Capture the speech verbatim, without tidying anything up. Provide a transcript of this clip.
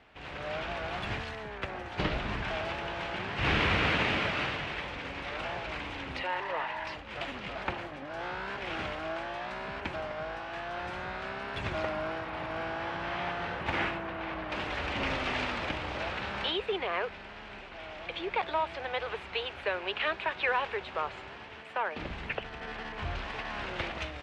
Turn right. Easy now. If you get lost in the middle of a speed zone, we can't track your average, boss. Sorry.